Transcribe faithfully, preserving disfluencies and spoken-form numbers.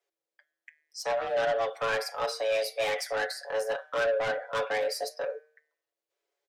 Several notable products also use VxWorks as the onboard operating system.